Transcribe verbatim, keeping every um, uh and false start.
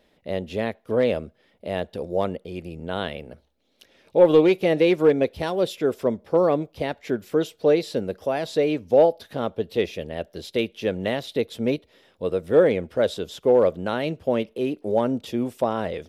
and Jack Graham at one eighty-nine. Over the weekend, Avery McAllister from Perham captured first place in the Class A vault competition at the state gymnastics meet with a very impressive score of nine point eight one two five.